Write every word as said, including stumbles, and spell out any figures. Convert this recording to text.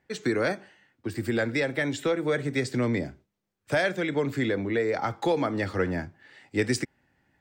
Σπύρο, ε, που στη Φιλανδία αν κάνεις θόρυβο έρχεται η αστυνομία. Θα έρθω λοιπόν, φίλε μου, λέει, ακόμα μια χρονιά. Γιατί στη...